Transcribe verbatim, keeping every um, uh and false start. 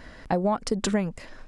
I want to drink.